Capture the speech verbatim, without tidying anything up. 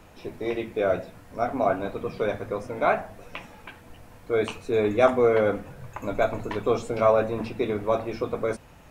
четыре, пять. Нормально. Это то, что я хотел сыграть. То есть я бы на пятом столе тоже сыграл один четыре в два три что-то по